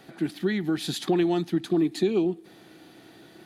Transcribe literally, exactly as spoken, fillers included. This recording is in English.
chapter three, verses twenty-one through twenty-two.